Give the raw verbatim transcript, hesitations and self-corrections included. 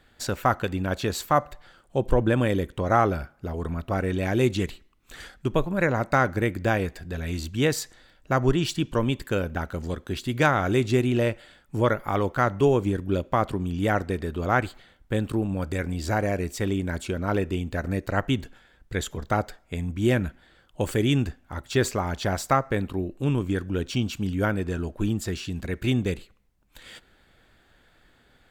să facă din acest fapt o problemă electorală la următoarele alegeri. După cum relata Greg Diet de la S B S, laburiștii promit că, dacă vor câștiga alegerile, vor aloca două virgulă patru miliarde de dolari pentru modernizarea rețelei naționale de internet rapid, prescurtat N B N, oferind acces la aceasta pentru unu virgulă cinci milioane de locuințe și întreprinderi.